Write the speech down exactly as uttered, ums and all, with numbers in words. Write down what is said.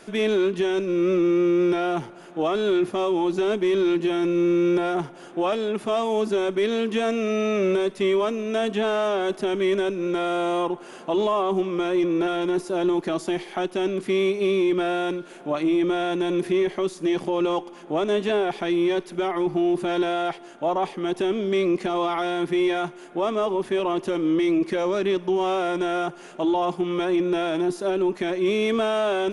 بالجنة والفوز بالجنة والفوز بالجنة والنجاة من النار. اللهم إنا نسألك صحة في إيمان وإيمانا في حسن خلق ونجاحا يتبعه فلاح ورحمة منك وعافية ومغفرة منك ورضوانا. اللهم إنا نسألك إيمان